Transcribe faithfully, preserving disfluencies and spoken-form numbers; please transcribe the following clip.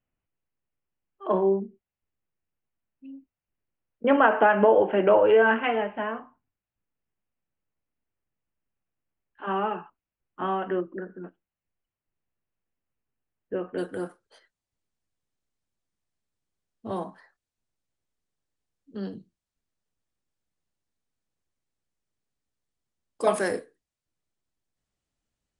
Ừ, nhưng mà toàn bộ phải đội ờ, hay là sao? Ờ, ờ, được, được, được, được, được, được. Ồ, ừ. Còn phải